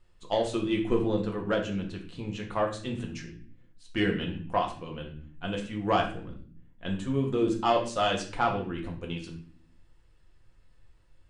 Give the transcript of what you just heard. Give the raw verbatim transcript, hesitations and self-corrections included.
It's also the equivalent of a regiment of King Jakark's infantry, spearmen, crossbowmen, and a few riflemen, and two of those outsized cavalry companies of